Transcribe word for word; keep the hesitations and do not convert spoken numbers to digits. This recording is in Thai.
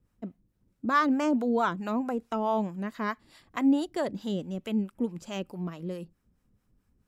บ้านแม่บัวน้องใบตองนะคะอันนี้เกิดเหตุเนี่ยเป็นกลุ่มแชร์กลุ่มใหม่เลย